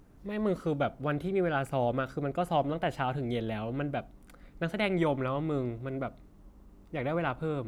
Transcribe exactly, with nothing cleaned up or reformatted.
ไม่มึงคือแบบวันที่มีเวลาซ้อมอะคือมันก็ซ้อมตั้งแต่เช้าถึงเย็นแล้วมันแบบนักแสดงยมแล้วมึงมันแบบอยากได้เวลาเพิ่ม